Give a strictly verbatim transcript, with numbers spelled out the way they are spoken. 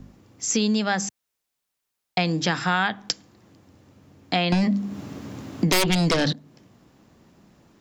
Srinivas and Jahat and Devinder.